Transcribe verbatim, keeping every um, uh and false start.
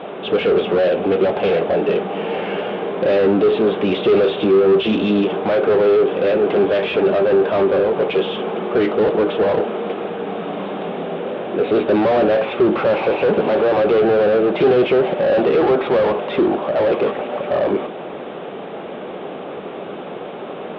Just wish it was red. Maybe I'll paint it one day. And this is the stainless steel G E microwave and convection oven combo, which is pretty cool. It works well. This is the Molenex food processor that my grandma gave me when I was a teenager, and it works well too. I like it. Um,